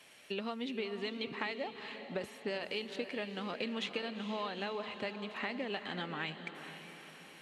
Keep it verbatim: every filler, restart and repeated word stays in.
اللي هو مش بيلزمني بحاجة، بس إيه الفكرة إن هو إيه المشكلة إن هو لو احتاجني في حاجة لأ أنا معاك.